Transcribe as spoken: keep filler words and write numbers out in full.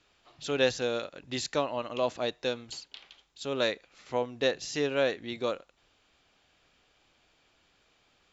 so there's a discount on a lot of items. So like from that sale right, we got